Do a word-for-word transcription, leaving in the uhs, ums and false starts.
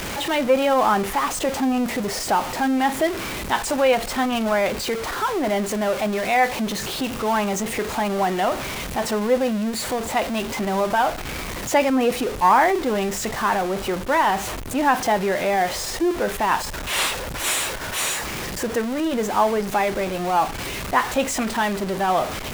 Watch my video on faster tonguing through the stop tongue method. That's a way of tonguing where it's your tongue that ends a note and your air can just keep going as if you're playing one note. That's a really useful technique to know about. Secondly, if you are doing staccato with your breath, you have to have your air super fast so that the reed is always vibrating well. That takes some time to develop.